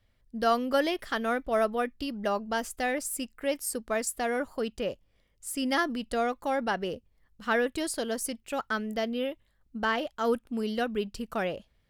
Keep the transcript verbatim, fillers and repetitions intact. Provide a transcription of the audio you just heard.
দংগলে খানৰ পৰৱৰ্তী blockbuster secret ছুপাৰষ্টাৰৰ সৈতে চীনা বিতৰকৰ বাবে ভাৰতীয় চলচ্চিত্ৰ আমদানিৰ বাইআউট মূল্য বৃদ্ধি কৰে।